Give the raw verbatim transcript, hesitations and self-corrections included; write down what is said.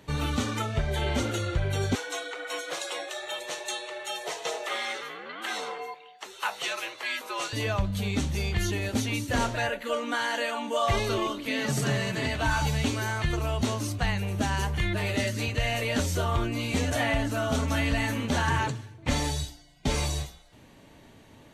Abbia riempito gli occhi di cecità per colmare un vuoto che se ne va di prima troppo spenta, dai desideri e sogni resa ormai lenta.